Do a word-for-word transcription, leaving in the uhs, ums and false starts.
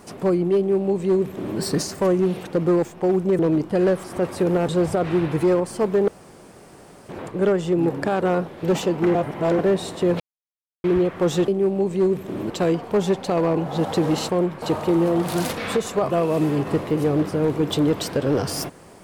Po imieniu mówił ze swoim, to było w południe, no mi telefon w stacjonarze, zabił dwie osoby. Grozi mu kara do siedmiu lat w areszcie. Mnie pożyczeniu mówił, czaj pożyczałam rzeczywiście on, gdzie pieniądze. Przyszła, dała mi te pieniądze o godzinie czternastej.